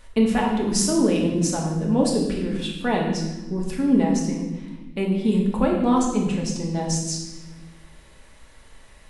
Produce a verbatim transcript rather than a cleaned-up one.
In fact, it was so late in the summer that most of Peter's friends were through nesting, and he had quite lost interest in nests.